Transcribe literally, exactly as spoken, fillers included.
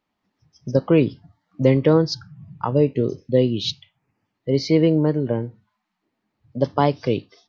The creek then turns away to the east, receiving Middle Run, the Pike Creek.